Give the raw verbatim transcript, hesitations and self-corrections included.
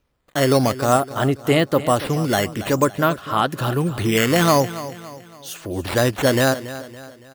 आयलो म्हाका आनी तें तपासूंक लायटीच्या बटणाक हात घालूंक भियेलें हांव. स्फोट जायत जाल्यार?